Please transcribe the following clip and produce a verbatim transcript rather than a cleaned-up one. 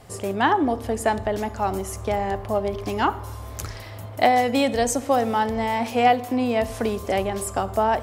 slimet mot for eksempel mekaniske påvirkninger. Videre så får man helt nye flyteegenskaper